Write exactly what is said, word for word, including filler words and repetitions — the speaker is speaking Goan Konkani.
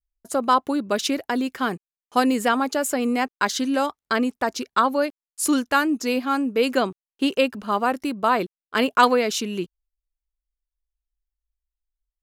ताचो बापूय बशीर अली खान हो निजामाच्या सैन्यांत आशिल्लो आनी ताची आवय सुलतान जेहान बेगम ही एक भावार्थी बायल आनी आवय आशिल्ली.